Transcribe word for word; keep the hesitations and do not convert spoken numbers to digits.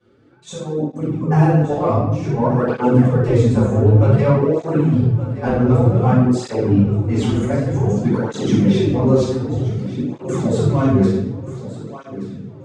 So when you add more, sure, the interpretations are full, but they are already at a level I would say is reflective of the current situation. Because false supply risk